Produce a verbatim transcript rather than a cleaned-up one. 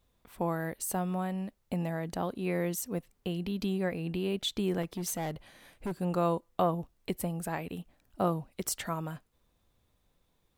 for someone in their adult years with A D D or A D H D, like you said, who can go, oh, it's anxiety. Oh, it's trauma.